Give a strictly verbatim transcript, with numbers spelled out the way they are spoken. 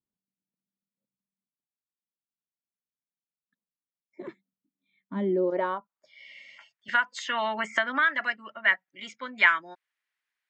Allora, ti faccio questa domanda, poi tu, vabbè, rispondiamo.